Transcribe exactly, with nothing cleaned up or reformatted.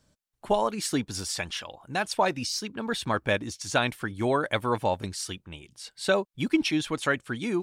Quality sleep is essential, and that's why the Sleep Number Smart Bed is designed for your ever-evolving sleep needs. So you can choose what's right for you